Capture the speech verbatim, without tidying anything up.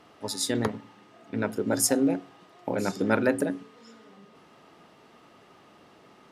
posición en, en la primera celda o en la primera letra.